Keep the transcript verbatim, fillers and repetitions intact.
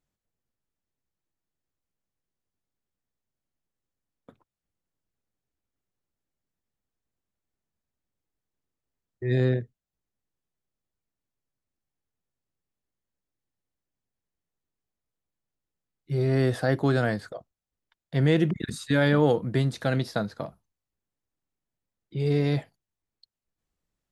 ええ、ええ、最高じゃないですか。エムエルビー の試合をベンチから見てたんですか？ええ、